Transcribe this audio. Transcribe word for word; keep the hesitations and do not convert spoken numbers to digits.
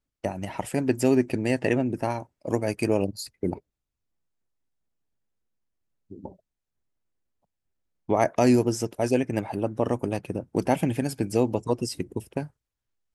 يعني حرفيا بتزود الكمية تقريبا بتاع ربع كيلو ولا نص كيلو لحمة. وع... ايوه بالظبط، عايز اقول لك ان محلات بره كلها كده. وانت عارف ان في ناس بتزود بطاطس في الكفتة.